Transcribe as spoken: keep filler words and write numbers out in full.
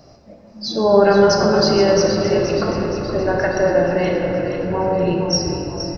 Su obra más conocida es el tríptico, es la Catedral de Maubeuge.